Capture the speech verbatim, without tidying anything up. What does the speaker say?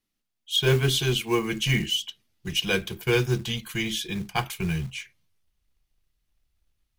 Services were reduced, which led to further decrease in patronage.